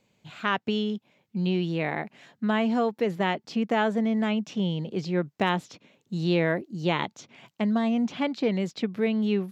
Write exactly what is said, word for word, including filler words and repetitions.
Happy New Year. My hope is that two thousand nineteen is your best year yet. And my intention is to bring you